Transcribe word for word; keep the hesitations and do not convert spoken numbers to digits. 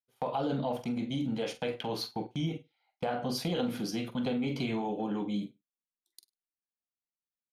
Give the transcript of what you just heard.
vor allem auf den Gebieten der Spektroskopie, der Atmosphärenphysik und der Meteorologie.